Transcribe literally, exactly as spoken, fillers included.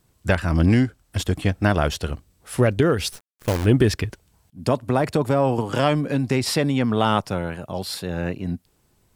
Daar gaan we nu een stukje naar luisteren. Fred Durst van Limp Bizkit. Dat blijkt ook wel ruim een decennium later als uh, in